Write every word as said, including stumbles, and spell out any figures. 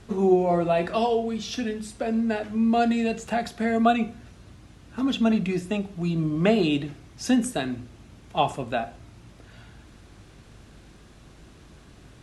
who are like, oh, we shouldn't spend that money, that's taxpayer money. How much money do you think we made since then off of that?